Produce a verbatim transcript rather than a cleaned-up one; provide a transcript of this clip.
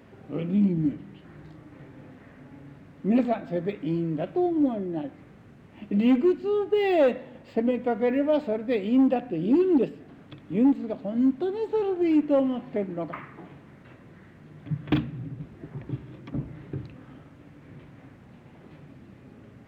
リ皆さんそれでいいんだと思います。理屈で責めかければそれでいいんだって言うんです。言うんですが、本当にそれでいいと思ってるのか。